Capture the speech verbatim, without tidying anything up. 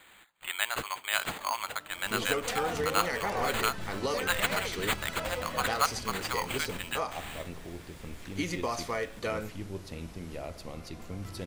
Die Männer sind noch mehr als Frauen, man sagt ja, Männer werden danach größer. Und da ist natürlich nicht existent auch mal Platz, was ich aber auch schön finde. Easy Boss Fight, done. vier Prozent im Jahr zwanzig fünfzehn.